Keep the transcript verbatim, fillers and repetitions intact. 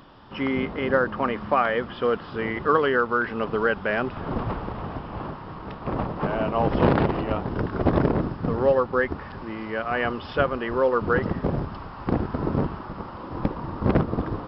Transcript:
G eight R twenty-five, so it's the earlier version of the Red Band. And also the, uh, the roller brake, the uh, I M seventy roller brake.